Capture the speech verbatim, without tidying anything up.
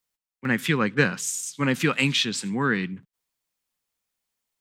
when I feel like this, when I feel anxious and worried.